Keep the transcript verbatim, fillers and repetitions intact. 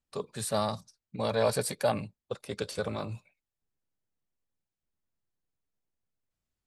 untuk bisa merealisasikan pergi ke Jerman.